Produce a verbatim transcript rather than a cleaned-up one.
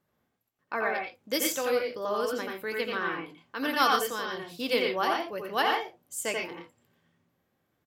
Alright, this story blows my freaking mind. I'm gonna call this one a He Did What with What segment.